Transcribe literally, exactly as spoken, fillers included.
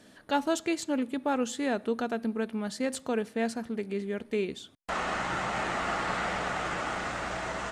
καθώς και η συνολική παρουσία του κατά την προετοιμασία της κορυφαίας αθλητικής γιορτής.